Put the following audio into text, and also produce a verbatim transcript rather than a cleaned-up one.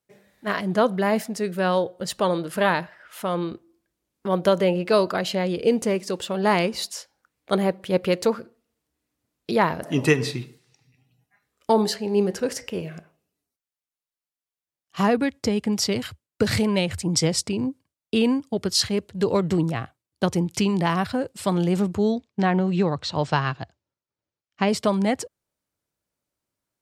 Nou, en dat blijft natuurlijk wel een spannende vraag. Van, want dat denk ik ook, als jij je intakt op zo'n lijst, dan heb je, heb je toch... ja, intentie. Om misschien niet meer terug te keren. Huibert tekent zich begin negentien zestien in op het schip de Orduña, dat in tien dagen van Liverpool naar New York zal varen. Hij is dan net